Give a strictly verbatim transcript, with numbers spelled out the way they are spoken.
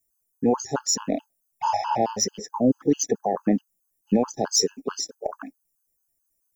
North Hudson has its own police department, North Hudson Police Department.